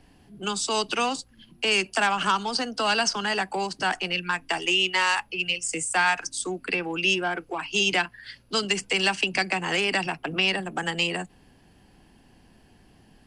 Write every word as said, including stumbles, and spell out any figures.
Nosotros eh, trabajamos en toda la zona de la costa, en el Magdalena, en el Cesar, Sucre, Bolívar, Guajira, donde estén las fincas ganaderas, las palmeras, las bananeras.